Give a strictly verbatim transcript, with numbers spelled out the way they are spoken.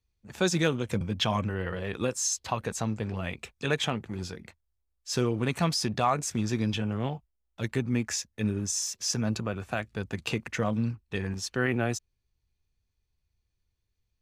first you got to look at the genre, right? Let's talk at something like electronic music. So when it comes to dance music in general, a good mix is cemented by the fact that the kick drum is very nice.